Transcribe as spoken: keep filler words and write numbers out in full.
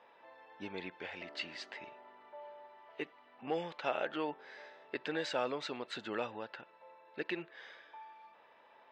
ये मेरी पहली चीज थी। एक मोह था जो इतने सालों से मुझसे जुड़ा हुआ था, लेकिन